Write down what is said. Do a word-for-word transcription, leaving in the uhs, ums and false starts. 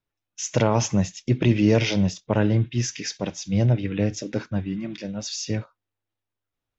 Страстность и приверженность паралимпийских спортсменов являются вдохновением для нас всех.